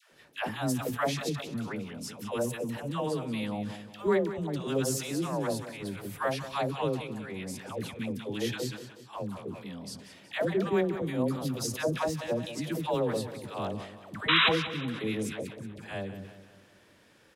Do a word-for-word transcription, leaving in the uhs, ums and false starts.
that has the freshest ingredients and for less than ten dollars a meal, Doorway will deliver seasonal recipes with fresh, high-quality ingredients to help you make delicious home-cooked meals. Every Doorway meal comes with a step-by-step, easy-to-follow recipe card, and pre-portioned ingredients that can be prepared